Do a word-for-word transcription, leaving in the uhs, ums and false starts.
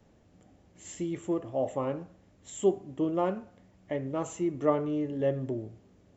seafood Hor Fun Soup Tulang and Nasi Briyani Lembu